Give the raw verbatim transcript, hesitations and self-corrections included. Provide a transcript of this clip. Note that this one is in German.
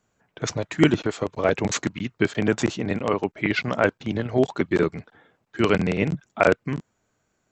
Das natürliche Verbreitungsgebiet befindet sich in den europäischen alpinen Hochgebirgen: Pyrenäen, Alpen